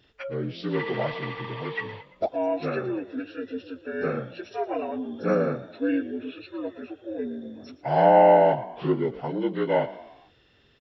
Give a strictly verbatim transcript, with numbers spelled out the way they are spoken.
어, 있으면 또 마시고 그거 하지. 아까 스티븐 블랙스에 됐을 때 네. 십사가 나왔는데 네. 저희 모두 수십만 앞에 속보고 있는 건가요? 아, 그러면 방금 내가